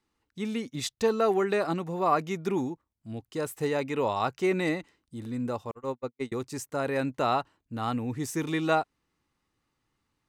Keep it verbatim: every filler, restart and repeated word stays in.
ಇಲ್ಲಿ ಇಷ್ಟೆಲ್ಲ ಒಳ್ಳೆ ಅನುಭವ ಆಗಿದ್ರೂ ಮುಖ್ಯಸ್ಥೆಯಾಗಿರೋ ಆಕೆನೇ ಇಲ್ಲಿಂದ ಹೊರ್ಡೋ ಬಗ್ಗೆ ಯೋಚಿಸ್ತಾರೆ ಅಂತ ನಾನ್ ಊಹಿಸಿರ್ಲಿಲ್ಲ.